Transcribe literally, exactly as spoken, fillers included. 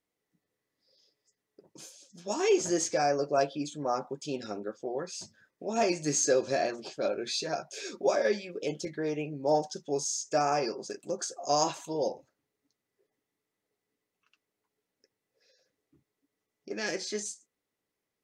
Why does this guy look like he's from Aqua Teen Hunger Force? Why is this so badly photoshopped? Why are you integrating multiple styles? It looks awful. You know, it's just...